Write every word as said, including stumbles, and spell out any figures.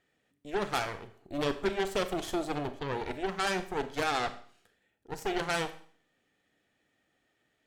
you're hiring. You know, put yourself in the shoes of an employee. If you're hiring for a job, let's say you're hiring